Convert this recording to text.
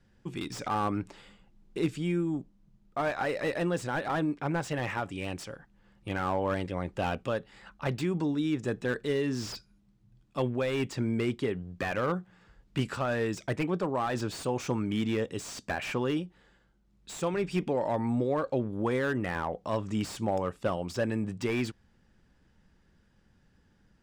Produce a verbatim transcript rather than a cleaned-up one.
movies. Um, if you, I, I, and listen, I, I'm, I'm not saying I have the answer, you know, or anything like that, but I do believe that there is a way to make it better, because I think with the rise of social media especially, so many people are more aware now of these smaller films than in the days